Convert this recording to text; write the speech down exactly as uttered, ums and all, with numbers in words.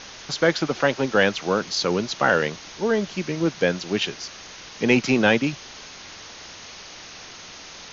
Prospects of the Franklin grants weren't so inspiring or in keeping with Ben's wishes. In eighteen ninety,